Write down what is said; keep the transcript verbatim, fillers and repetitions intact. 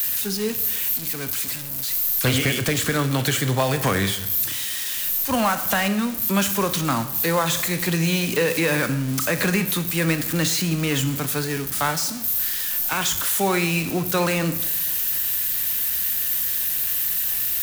fazer e acabei por ficar na música. Tens, e... tens pena de não teres feito o ballet? Pois. Por um lado tenho, mas por outro não. Eu acho que acredito, acredito piamente que nasci mesmo para fazer o que faço. Acho que foi o talento